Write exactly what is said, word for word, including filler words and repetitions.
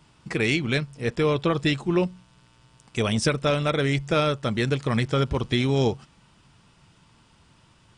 Increíble. Este otro artículo que va insertado en la revista también del cronista deportivo